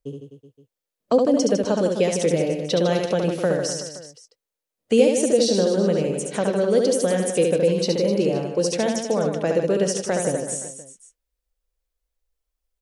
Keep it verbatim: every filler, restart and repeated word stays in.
Opened to the public yesterday, July twenty-first. The exhibition illuminates how the religious landscape of ancient India was transformed by the Buddhist presence.